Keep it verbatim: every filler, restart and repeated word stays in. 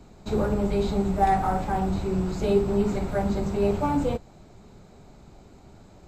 to organizations that are trying to save music, for instance, V H one.